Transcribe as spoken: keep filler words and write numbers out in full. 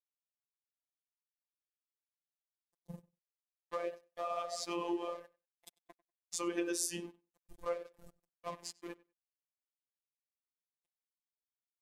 Right, uh, so uh, so we had the scene right comes with